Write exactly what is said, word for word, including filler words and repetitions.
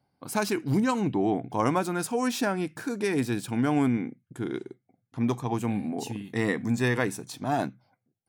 사실 운영도 얼마 전에 서울시향이 크게 이제 정명훈 그 감독하고 좀 뭐 예, 문제가 있었지만